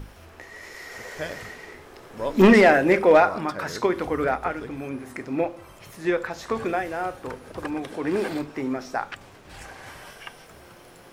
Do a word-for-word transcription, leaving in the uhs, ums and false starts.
犬や猫は、まあ、賢いところがあると思うんですけども、羊は賢くないなと子供心に思っていました。